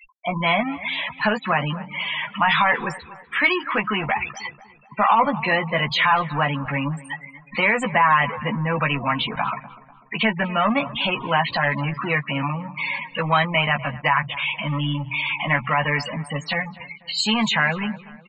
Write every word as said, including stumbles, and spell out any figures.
And then, post-wedding, my heart was pretty quickly wrecked. For all the good that a child's wedding brings, there's a bad that nobody warns you about. Because the moment Kate left our nuclear family, the one made up of Zach and me and our brothers and sister, she and Charlie,